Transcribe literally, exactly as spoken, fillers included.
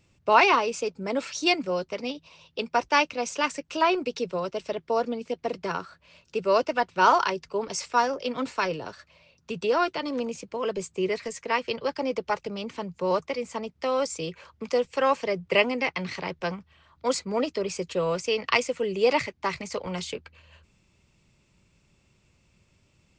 Baie huise het min of geen water nie en party kry slegs 'n klein bietjie water vir 'n paar minute per dag. Die water wat wel uitkom is vuil en onveilig. Die D A het aan die munisipale bestuurder geskryf en ook aan die departement van water en sanitasie om te vra vir 'n dringende ingryping. Ons monitor die situasie en eis 'n volledige tegniese ondersoek.